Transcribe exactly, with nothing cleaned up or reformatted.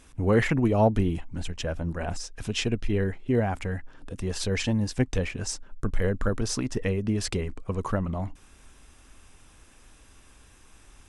Where should we all be, Mister Chaffanbrass, if it should appear hereafter that the assertion is fictitious, prepared purposely to aid the escape of a criminal?